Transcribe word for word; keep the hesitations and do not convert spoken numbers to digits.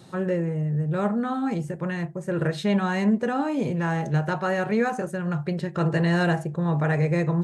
molde de- del horno y se pone después el relleno adentro y la, la tapa de arriba se hacen unos pinches contenedores así como para que quede como